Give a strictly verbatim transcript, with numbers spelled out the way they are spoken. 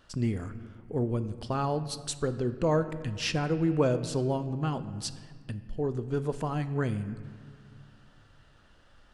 near, or when the clouds spread their dark and shadowy webs along the mountains and pour the vivifying rain,